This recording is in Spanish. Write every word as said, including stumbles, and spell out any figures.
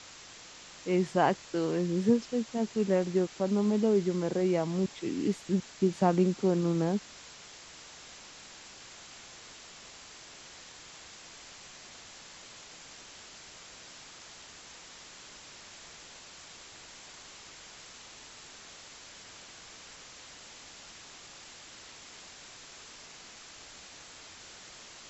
Exacto, eso es espectacular. Yo cuando me lo vi, yo me reía mucho y es que salen con unas.